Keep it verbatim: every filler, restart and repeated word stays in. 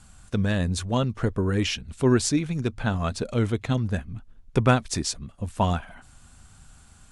The man's one preparation for receiving the power to overcome them, the baptism of fire.